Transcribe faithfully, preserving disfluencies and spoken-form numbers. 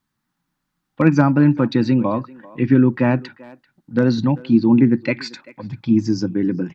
For example, in purchasing org, if you look at, there is no keys, only the text of the keys is available